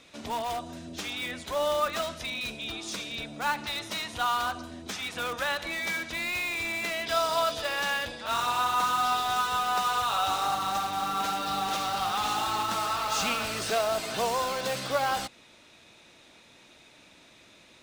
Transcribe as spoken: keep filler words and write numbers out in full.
For she is royalty, she practices art, she's a refugee in Auden She's a pornographic